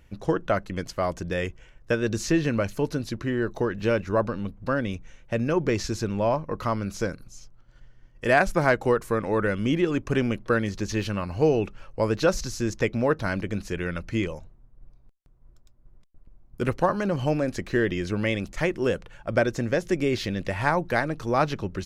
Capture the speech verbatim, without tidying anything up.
Court documents filed today that the decision by Fulton Superior Court Judge Robert McBurney had no basis in law or common sense. It asked the High Court for an order immediately putting McBurney's decision on hold while the justices take more time to consider an appeal. The Department of Homeland Security is remaining tight-lipped about its investigation into how gynecological procedures